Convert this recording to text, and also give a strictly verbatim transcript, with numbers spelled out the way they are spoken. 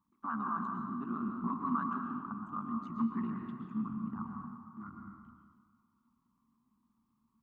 만으로 하시는 분들은 버그만 조금 감소하면 지금 플레이하셔도 충분합니다.